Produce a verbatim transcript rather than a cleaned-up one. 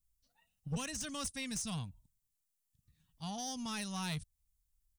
What is their most famous song? All My Life.